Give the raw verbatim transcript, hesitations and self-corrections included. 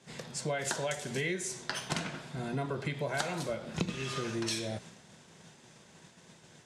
That's why I selected these. Uh, a number of people had them, but these are the uh,